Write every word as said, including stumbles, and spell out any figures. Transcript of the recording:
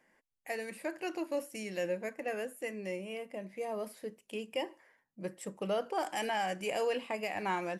انا مش فاكرة تفاصيل، انا فاكرة بس ان هي كان فيها وصفة كيكة بالشوكولاتة. انا دي اول حاجة انا